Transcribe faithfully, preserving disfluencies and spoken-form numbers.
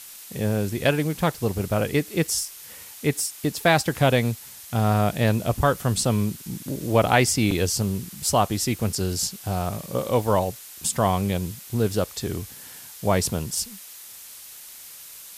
uh, the editing. We've talked a little bit about it. it it's it's it's faster cutting, uh, and apart from some what I see as some sloppy sequences, uh, overall strong and lives up to Weissman's.